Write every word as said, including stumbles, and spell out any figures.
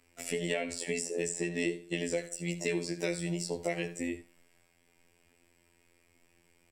filiale suisse est cédée et les activités aux États-Unis sont arrêtées.